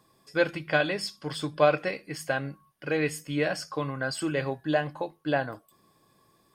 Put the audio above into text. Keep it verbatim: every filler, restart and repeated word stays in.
Las paredes verticales, por su parte, están revestidas con un azulejo blanco plano.